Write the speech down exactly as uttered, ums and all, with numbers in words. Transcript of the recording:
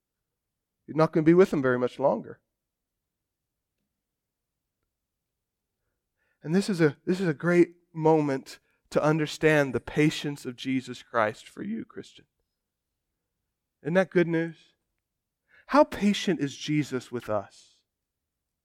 You're not going to be with them very much longer. And this is a this is a great moment to understand the patience of Jesus Christ for you, Christian. Isn't that good news? How patient is Jesus with us?